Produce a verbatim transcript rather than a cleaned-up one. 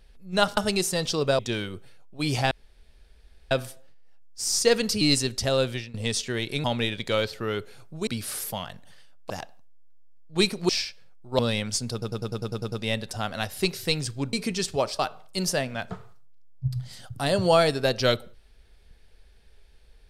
Nothing essential about what we do. We have, have seventy years of television history in comedy to go through. We'd be fine. But that we could watch Robin Williams until the, the, the, the, the, the end of time, and I think things would. We could just watch. But in saying that, I am worried that that joke